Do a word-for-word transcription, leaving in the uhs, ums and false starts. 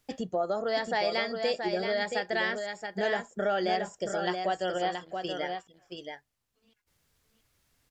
Es tipo dos ruedas tipo, adelante dos ruedas y dos ruedas atrás, dos ruedas atrás, no los rollers, no los que rollers, son las cuatro ruedas en fila.